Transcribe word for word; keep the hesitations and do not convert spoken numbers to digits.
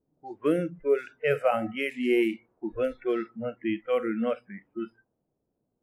Cuvântul Evangheliei, cuvântul Mântuitorului nostru Iisus